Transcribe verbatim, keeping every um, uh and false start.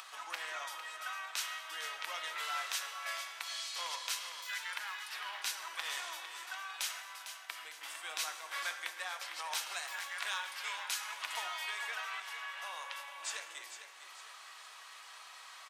Real, real rugged life. Uh, man, make me feel like I'm mecking out and all black. Now I'm here, cold nigga. Uh, check it.